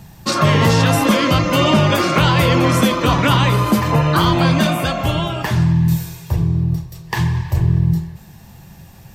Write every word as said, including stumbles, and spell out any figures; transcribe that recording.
Щаслива буде, грай, музико, грай, а мене